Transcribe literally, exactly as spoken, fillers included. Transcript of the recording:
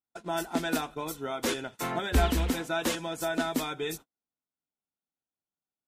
Man, I'm a lock out Robin. I'm a lock out Mister Demus and a Bobbin.